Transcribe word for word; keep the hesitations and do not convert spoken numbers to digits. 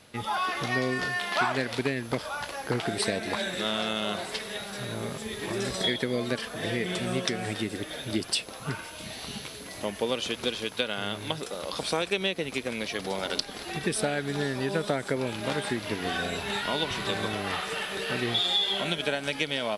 Kimler birden bak kökü müsaadler. Evde bollar ne görünüyor gidip geç. Pompalar şöyle şöyle ha. Mas kapsayık mekanik kimden şey bu herhalde. Bir de sahibine ne de takabım var sürekli böyle. Allah şükür. Hadi. Onu bitirenler gemiye var.